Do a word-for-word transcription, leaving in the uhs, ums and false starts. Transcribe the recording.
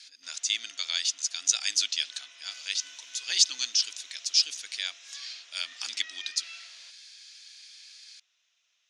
nach Themenbereichen das Ganze einsortieren kann. Ja, Rechnungen kommen zu Rechnungen, Schriftverkehr zu Schriftverkehr, ähm, Angebote zu